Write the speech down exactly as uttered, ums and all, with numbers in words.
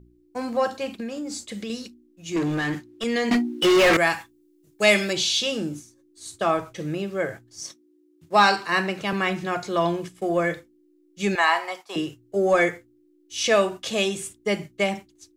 on what it means to be human in an era where machines start to mirror us. While Amica might not long for humanity or showcase the depth